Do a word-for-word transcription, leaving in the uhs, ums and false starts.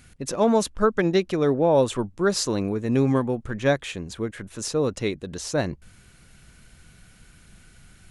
Its almost perpendicular walls were bristling with innumerable projections which would facilitate the descent.